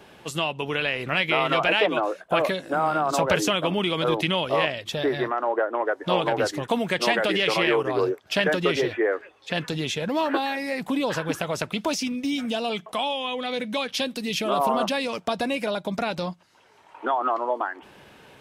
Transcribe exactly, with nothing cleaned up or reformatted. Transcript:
snob pure lei, non è che no, gli no, operai no. Qualche... no, no, sono persone capisco. comuni come no, tutti noi, no, eh, cioè, sì, sì, ma non, non, capisco, non lo capiscono. capisco. Comunque centodieci euro, centodieci euro, no, ma è curiosa questa cosa qui. Poi si indigna l'Alcoa, una vergogna, centodieci euro. No. Il formaggio Pata Negra l'ha comprato? No, no, non lo mangio.